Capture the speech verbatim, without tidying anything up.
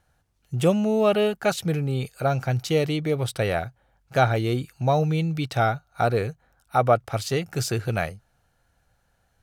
जम्मू आरो काश्मीरनि रांखान्थियारि बेबस्थाया गाहायै मावमिन-बिथा आरो आबाद फारसे गोसो होनाय।